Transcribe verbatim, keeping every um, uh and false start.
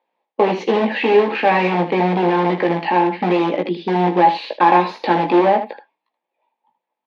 Oes unrhyw rhai am fynd i mewn y gyntaf, neu ydy hi'n well aros tan y diwedd?